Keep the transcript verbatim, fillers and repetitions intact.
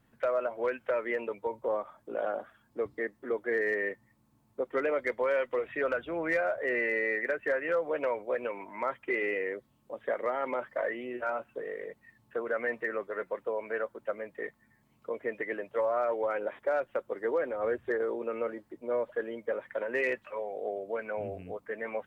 estaba a las vueltas viendo un poco la, lo que lo que los problemas que puede haber producido la lluvia. Eh, gracias a Dios, bueno, bueno, más que, o sea, ramas, caídas, eh, seguramente lo que reportó bomberos justamente con gente que le entró agua en las casas, porque bueno, a veces uno no, limpi- no se limpia las canaletas, o, o bueno, uh-huh. o, o tenemos